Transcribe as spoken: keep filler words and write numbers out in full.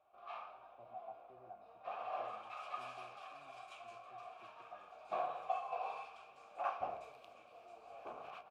forma parte de la música brasileña, siendo una de sus principales.